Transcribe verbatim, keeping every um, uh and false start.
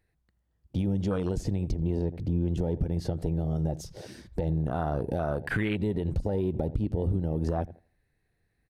Do you enjoy listening to music? Do you enjoy putting something on that's been uh, uh, created and played by people who know exactly